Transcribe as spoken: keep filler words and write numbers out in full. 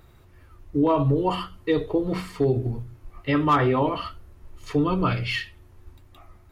O amor é como fogo, é maior, fuma mais.